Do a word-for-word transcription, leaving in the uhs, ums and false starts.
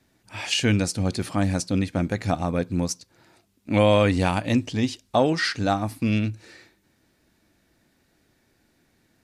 Schön, dass du heute frei hast und nicht beim Bäcker arbeiten musst. Oh ja, endlich ausschlafen.